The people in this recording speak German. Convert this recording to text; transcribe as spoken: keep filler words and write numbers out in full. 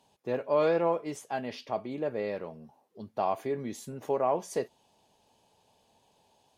Der Euro ist eine stabile Währung, und dafür müssen Voraussetzungen